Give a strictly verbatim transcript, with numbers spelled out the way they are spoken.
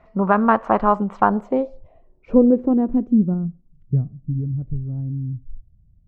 November zwanzig zwanzig schon mit von der Partie war. Ja, Liam hatte seinen